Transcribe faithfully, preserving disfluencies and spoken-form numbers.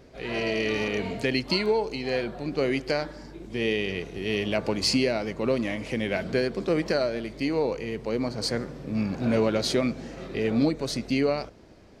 Eh, delictivo y desde el punto de vista de eh, la policía de Colonia en general. Desde el punto de vista delictivo eh, podemos hacer un, una evaluación eh, muy positiva.